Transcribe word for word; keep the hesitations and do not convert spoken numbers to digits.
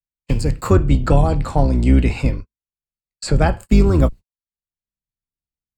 It could be God calling you to Him. So that feeling of